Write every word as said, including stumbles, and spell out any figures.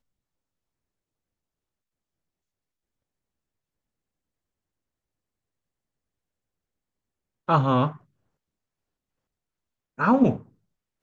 อ่าฮะเอ้า